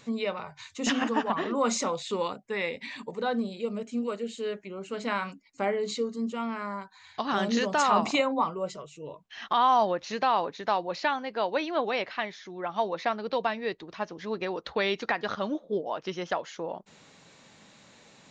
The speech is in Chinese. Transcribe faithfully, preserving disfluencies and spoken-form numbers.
业吧，就是那种网络小说。对，我不知道你有没有听过，就是比如说像《凡人修真传》啊，我好像呃，那知种长道。篇网络小说。哦，我知道，我知道，我上那个，我因为我也看书，然后我上那个豆瓣阅读，它总是会给我推，就感觉很火这些小说。